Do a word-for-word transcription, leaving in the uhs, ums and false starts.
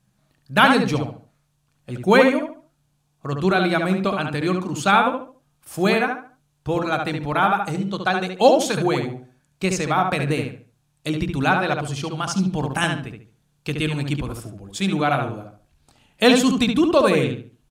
Daniel Jones, el cuello, rotura del ligamento anterior cruzado, fuera por la temporada, es un total de once juegos que se va a perder el titular de la posición más importante que tiene un equipo de fútbol, sin lugar a duda. El sustituto de él